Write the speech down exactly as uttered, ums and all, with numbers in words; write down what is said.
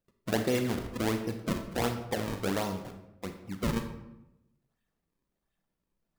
The game waited one point too long for you.